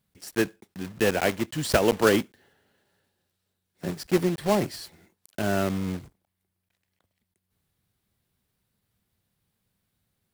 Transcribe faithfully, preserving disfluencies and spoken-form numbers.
that that I get to celebrate Thanksgiving twice. Um,